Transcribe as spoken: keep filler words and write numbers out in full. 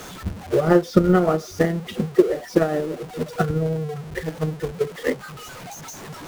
While Sunna was sent into exile, it was unknown what would happen to Bitray.